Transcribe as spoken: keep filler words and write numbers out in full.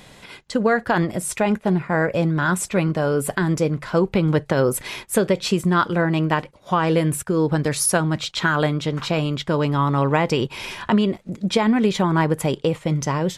to work on strengthen her in mastering those and in coping with those, so that she's not learning that while in school when there's so much challenge and change going on already. I mean, generally, Sean, I would say if in doubt,